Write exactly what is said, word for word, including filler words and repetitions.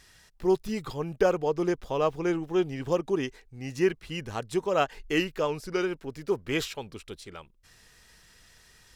প্রতি ঘণ্টার বদলে ফলাফলের উপর নির্ভর করে নিজের ফি ধার্য করা এই কাউন্সেলরের প্রতি তো বেশ সন্তুষ্ট ছিলাম।